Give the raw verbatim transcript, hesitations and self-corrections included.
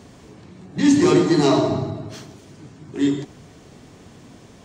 This is the original.